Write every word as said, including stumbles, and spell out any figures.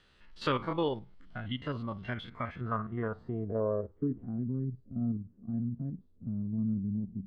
So a couple uh, details about the types of questions on the E O C. There are three categories of item types. Uh, one are the multiple